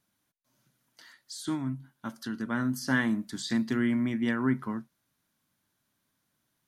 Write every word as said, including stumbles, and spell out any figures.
Soon after the band signed to Century Media Records.